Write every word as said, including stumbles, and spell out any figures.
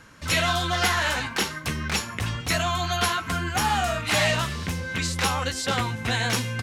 Get on the line, get on the line for love, yeah. We started something.